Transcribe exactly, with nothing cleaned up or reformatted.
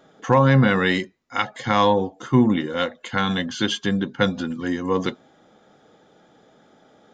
Primary acalculia can exist independently of other